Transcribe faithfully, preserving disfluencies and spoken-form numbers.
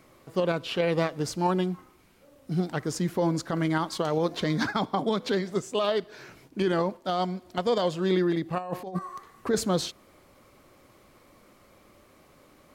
I thought I'd share that this morning. I can see phones coming out, so I won't change. I won't change the slide. You know, um, I thought that was really, really powerful. Christmas